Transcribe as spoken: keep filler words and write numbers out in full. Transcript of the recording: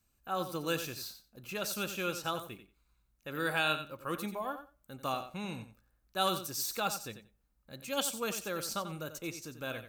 That was delicious. I just wish it was healthy. Have you ever had a protein bar and thought, hmm, that was disgusting. I just wish there was something that tasted better.